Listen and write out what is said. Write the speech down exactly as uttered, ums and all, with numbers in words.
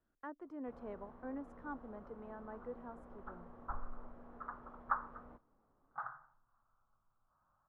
At the dinner table, Ernest complimented me on my good housekeeping.